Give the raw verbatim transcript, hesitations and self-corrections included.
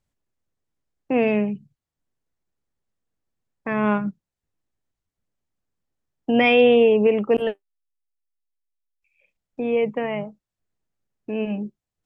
हम्म। हाँ। नहीं, बिल्कुल। ये तो है। हम्म।